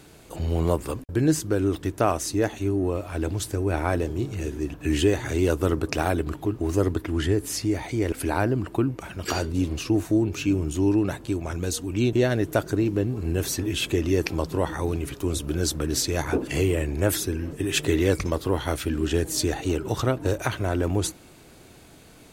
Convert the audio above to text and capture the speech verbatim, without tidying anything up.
منظم. بالنسبة للقطاع السياحي هو على مستوى عالمي، هذه الجائحة هي ضربت العالم الكل وضربت الوجهات السياحية في العالم الكل. احنا قاعدين نشوفوا نمشي ونزوروا ونحكيوا مع المسؤولين، يعني تقريبا نفس الإشكاليات المطروحة هوني في تونس بالنسبة للسياحة هي نفس الإشكاليات المطروحة في الوجهات السياحية الأخرى. احنا على مستوى